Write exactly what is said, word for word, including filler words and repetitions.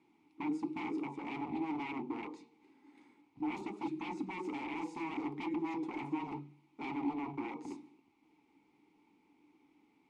principles of the Arduino Nano board. Most of these principles are also applicable to other Arduino boards.